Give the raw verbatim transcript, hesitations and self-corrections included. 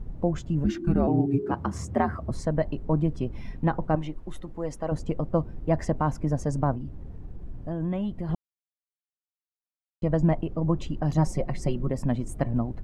pouští veškerá logika a strach o sebe i o děti. Na okamžik ustupuje starosti o to, jak se pásky zase zbaví. Nejít hlavně vezme i obočí a řasy, až se jí bude snažit strhnout.